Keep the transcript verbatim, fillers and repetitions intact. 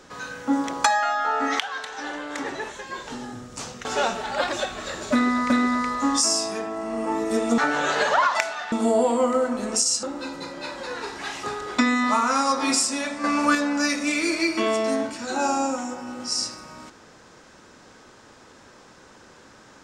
Morning sun, I'll be sitting when the evening comes.